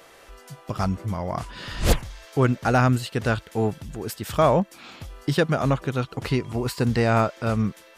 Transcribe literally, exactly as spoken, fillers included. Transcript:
Brandmauer. Und alle haben sich gedacht, oh, wo ist die Frau? Ich habe mir auch noch gedacht, okay, wo ist denn der ähm,